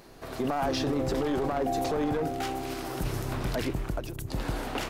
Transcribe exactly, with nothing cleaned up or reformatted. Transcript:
You might actually need to move them out to clean them. I just